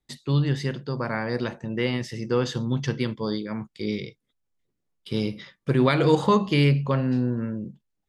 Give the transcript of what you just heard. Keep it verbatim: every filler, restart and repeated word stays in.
estudio, ¿cierto? Para ver las tendencias y todo eso es mucho tiempo, digamos que, que... Pero igual, ojo que con,